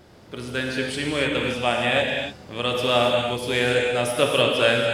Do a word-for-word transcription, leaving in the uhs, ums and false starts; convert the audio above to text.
Prezydencie, przyjmuję to wyzwanie. Wrocław głosuje na sto procent.